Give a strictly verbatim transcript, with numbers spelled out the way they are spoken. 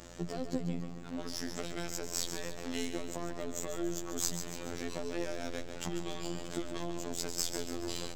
Moi je suis jamais satisfait, les golfeurs golfeuses aussi. J'ai parlé avec tout le monde, tout le monde sont satisfaits de l'eau.